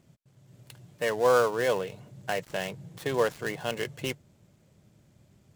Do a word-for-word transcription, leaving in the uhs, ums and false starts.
There were really, I think, two or three hundred people